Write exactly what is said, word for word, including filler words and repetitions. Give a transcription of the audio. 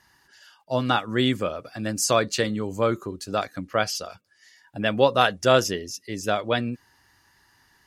on that reverb and then sidechain your vocal to that compressor. And then what that does is, is that when